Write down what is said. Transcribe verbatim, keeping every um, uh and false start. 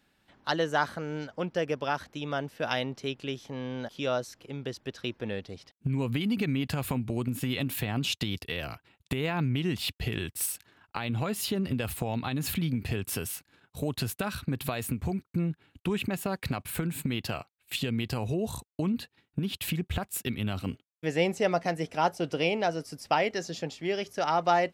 Alle Sachen untergebracht, die man für einen täglichen Kiosk-Imbissbetrieb benötigt. Nur wenige Meter vom Bodensee entfernt steht er. Der Milchpilz. Ein Häuschen in der Form eines Fliegenpilzes. Rotes Dach mit weißen Punkten, Durchmesser knapp fünf Meter, vier Meter hoch und nicht viel Platz im Inneren. Wir sehen es hier, man kann sich gerade so drehen, also zu zweit ist es schon schwierig zu arbeiten.